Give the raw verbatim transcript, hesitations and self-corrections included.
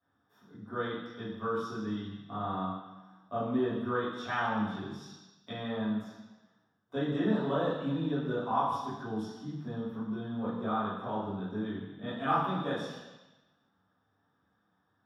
great adversity, uh, amid great challenges. And they didn't let any of the obstacles keep them from doing what God had called them to do. And, and I think that's